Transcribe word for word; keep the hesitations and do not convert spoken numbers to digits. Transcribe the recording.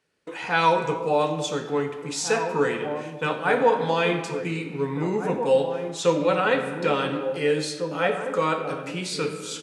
how the bottles are going to be separated. Now I want mine to be removable, so what I've done is I've got a piece of